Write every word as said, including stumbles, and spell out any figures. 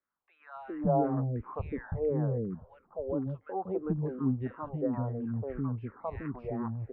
be prepared for what ultimately will come down in terms of chemical reaction